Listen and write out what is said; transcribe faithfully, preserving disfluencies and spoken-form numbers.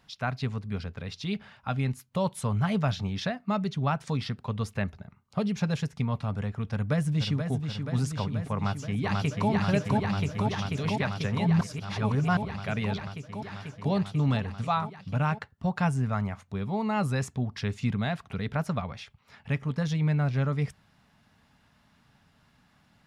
starcie w odbiorze treści, a więc to, co najważniejsze, ma być łatwo i szybko dostępne. Chodzi przede wszystkim o to, aby rekruter bez wysiłku bez wysiłku, uzyskał bez informacje, bez jakie informacje, konkretnie, jakie, jakie, jakie doświadczenie ma w karierze. Błąd numer dwa. Brak pokazywania wpływu na zespół czy firmę, w której pracowałeś. Rekruterzy i menadżerowie